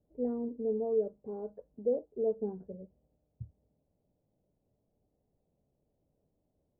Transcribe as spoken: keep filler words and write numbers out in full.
Clown Memorial Park de Los Ángeles.